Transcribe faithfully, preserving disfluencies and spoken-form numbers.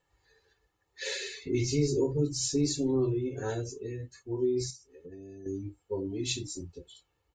It is opened seasonally as a tourist information center.